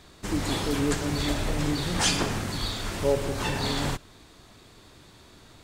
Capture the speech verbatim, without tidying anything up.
Volta